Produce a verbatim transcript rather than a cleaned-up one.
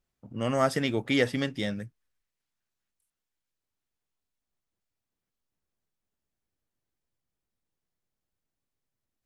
No nos hace ni cosquillas, ¿sí me entiendes?